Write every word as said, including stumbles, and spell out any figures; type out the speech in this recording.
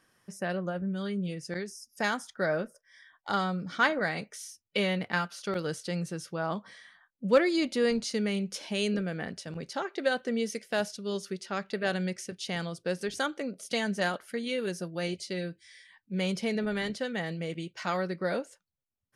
I said eleven million users, fast growth, um, high ranks in App Store listings as well. What are you doing to maintain the momentum? We talked about the music festivals. We talked about a mix of channels, but is there something that stands out for you as a way to maintain the momentum and maybe power the growth?